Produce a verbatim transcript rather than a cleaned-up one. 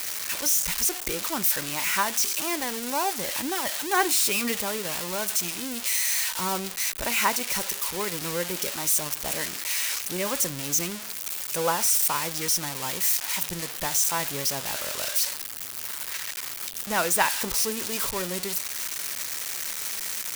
that was that was a big one for me. I had to, and I love it. I'm not I'm not ashamed to tell you that I love T V. Um, but I had to cut the cord in order to get myself better. And you know what's amazing? The last five years of my life have been the best five years I've ever lived. Now, is that completely correlated